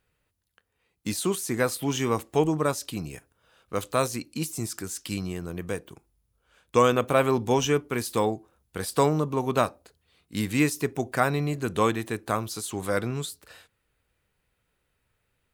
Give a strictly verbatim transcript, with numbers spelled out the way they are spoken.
Исус сега служи в по-добра скиния, в тази истинска скиния на небето. Той е направил Божия престол, престол на благодат, и вие сте поканени да дойдете там с увереност